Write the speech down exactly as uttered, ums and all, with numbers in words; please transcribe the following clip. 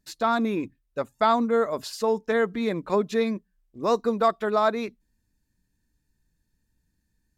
Stani, the founder of Soul Therapy and Coaching. Welcome, Doctor Ladi.